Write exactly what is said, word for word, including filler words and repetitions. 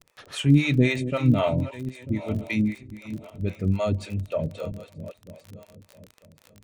Three days from now, he would be with the merchant daughter.